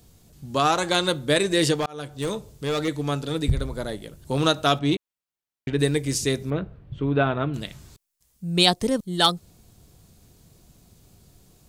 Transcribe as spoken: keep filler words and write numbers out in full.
බාර ගන්න බැරි දේශපාලඥයෝ මේ වගේ කුමන්ත්‍රණ දිගටම කරයි කියලා. කොමුණත් අපි ඉඩ දෙන්න කිසිසේත්ම සූදානම් නැහැ. මේ අතර ලං